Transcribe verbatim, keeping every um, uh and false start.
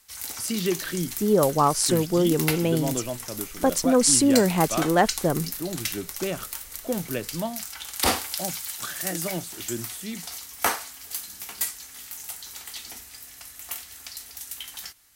deal while Sir William remained, but no sooner had he left them